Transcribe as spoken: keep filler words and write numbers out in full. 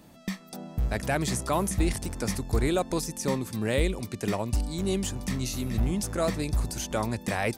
Wegen dem ist es ganz wichtig, dass du die Gorilla-Position auf dem Rail und bei der Landung einnimmst und deine Ski im neunzig Grad Winkel zur Stange dreht